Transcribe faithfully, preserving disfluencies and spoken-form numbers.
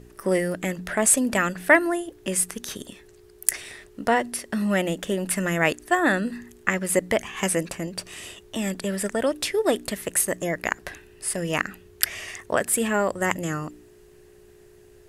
glue and pressing down firmly is the key. But when it came to my right thumb, I was a bit hesitant and it was a little too late to fix the air gap. So yeah, let's see how that nail